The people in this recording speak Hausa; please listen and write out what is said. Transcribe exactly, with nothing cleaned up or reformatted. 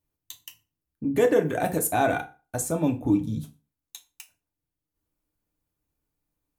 Gadar da aka tsara a saman kogi.